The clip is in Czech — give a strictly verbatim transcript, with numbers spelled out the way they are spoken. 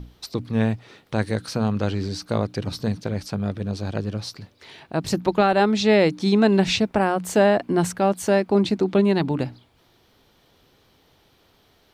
postupně, tak jak se nám daří získávat ty rostliny, které chceme, aby na zahradě rostly. Předpokládám, že tím naše práce na Skalce končit úplně nebude.